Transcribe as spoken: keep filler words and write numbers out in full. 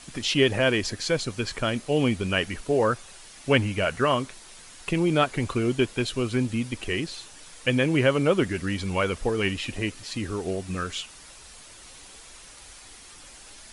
that she had had a success of this kind only the night before, when he got drunk, can we not conclude that this was indeed the case? And then we have another good reason why the poor lady should hate to see her old nurse.